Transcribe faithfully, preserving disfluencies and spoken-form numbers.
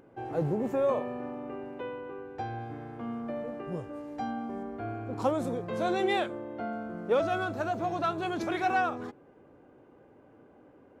아니 누구세요? 어, 뭐야? 어, 가면서 그... 선생님! 여자면 대답하고 남자면 저리 가라!